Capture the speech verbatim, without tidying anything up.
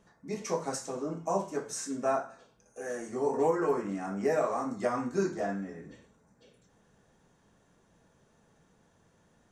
Birçok hastalığın altyapısında e, rol oynayan, yer alan yangı genlerini